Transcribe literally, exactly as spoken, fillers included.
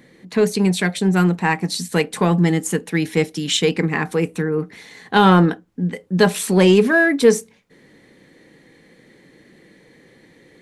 toasting instructions on the pack. It's just like twelve minutes at three fifty, shake them halfway through. Um, th- the flavor just